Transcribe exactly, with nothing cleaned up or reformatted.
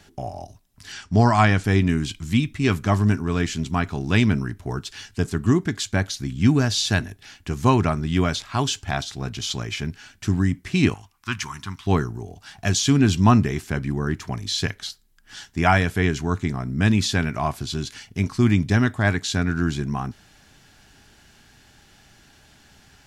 all. More I F A News. V P of Government Relations Michael Lehman reports that the group expects the U S Senate to vote on the U S House-passed legislation to repeal the joint employer rule as soon as Monday, February twenty-sixth. The I F A is working on many Senate offices, including Democratic senators in Montana.